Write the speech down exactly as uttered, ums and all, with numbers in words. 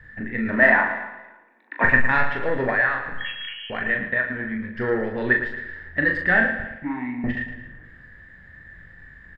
And in the mouth, I can arch it all the way up, way down without moving the jaw or the lips. And it's going to change